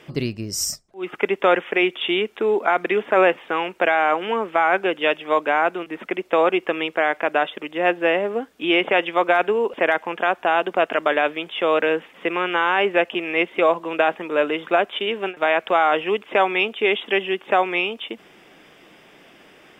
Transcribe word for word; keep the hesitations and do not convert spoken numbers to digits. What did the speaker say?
Rodrigues. O escritório Frei Tito abriu seleção para uma vaga de advogado do escritório e também para cadastro de reserva. E esse advogado será contratado para trabalhar vinte horas semanais aqui nesse órgão da Assembleia Legislativa. Vai atuar judicialmente e extrajudicialmente.